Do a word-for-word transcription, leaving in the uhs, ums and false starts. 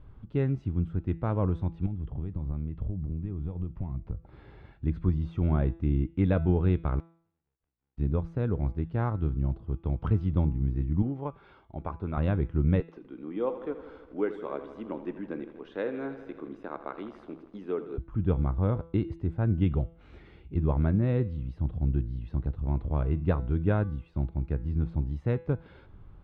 week-end si vous ne souhaitez pas avoir le sentiment de vous trouver dans un métro bondé aux heures de pointe. L'exposition a été élaborée par le musée d'Orsay, Laurence Descartes, devenue entre-temps présidente du musée du Louvre, en partenariat avec le Met de New York, où elle sera visible en début d'année prochaine. Ses commissaires à Paris sont Isolde Pludermacher et Stéphane Guégan. Édouard Manet, dix-huit cent trente-deux à dix-huit cent quatre-vingt-trois, Edgar Degas, dix-huit cent trente-quatre à dix-neuf cent dix-sept,